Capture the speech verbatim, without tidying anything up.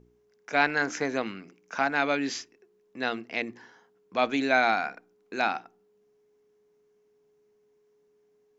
Cannacism, Cannabism, and Vavilala.